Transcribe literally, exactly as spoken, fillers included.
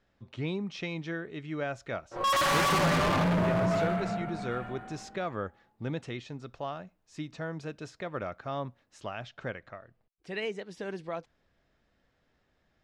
Game changer if you ask us. Get the service you deserve with Discover. Limitations apply. See terms at discover.com slash credit card. Today's episode is brought